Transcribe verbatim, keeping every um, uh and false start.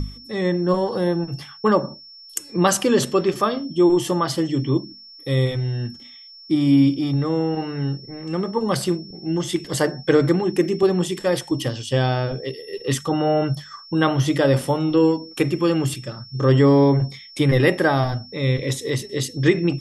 Eh, no, em, bueno, más que el Spotify, yo uso más el YouTube. em, y, y no, no me pongo así música, o sea, pero ¿qué, mu- qué tipo de música escuchas? O sea, eh, ¿es como una música de fondo? ¿Qué tipo de música? ¿Rollo tiene letra? Eh, ¿es, es, es rítmica?